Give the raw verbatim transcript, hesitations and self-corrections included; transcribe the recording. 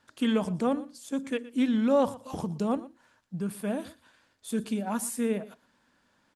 qu'il leur donne ce qu'il leur ordonne de faire, ce qui est assez